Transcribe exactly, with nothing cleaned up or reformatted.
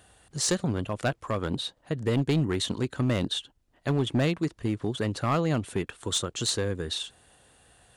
The settlement of that province had then been recently commenced, and was made with peoples entirely unfit for such a service.